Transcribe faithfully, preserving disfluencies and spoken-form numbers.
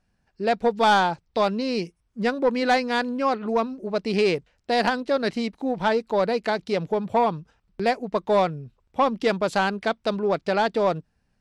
และพบว่าตอนนี้ยังบ่มีรายงานยอดรวมอุบัติเหตุแต่ทางเจ้าหน้าที่กู้ภัยก็ได้กะเกียมความพร้อมและอุปกรณ์พร้อมเกี่ยมประสานกับตำรวจจราจร